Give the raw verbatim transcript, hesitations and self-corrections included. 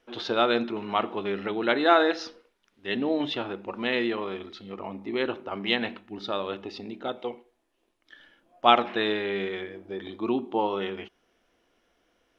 Esto se da dentro de un marco de irregularidades, denuncias de por medio del señor Ontiveros, también expulsado de este sindicato, parte del grupo de